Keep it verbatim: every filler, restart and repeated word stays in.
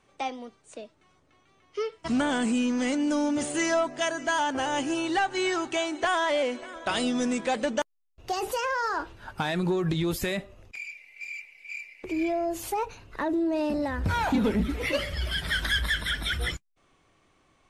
है मुझसे। ना ही मैनू मिसियो करदा ना ही लव यू कहंदा है, टाइम नहीं कटदा। कैसे हो? आई एम गुड, यू से? यू से अब मेला।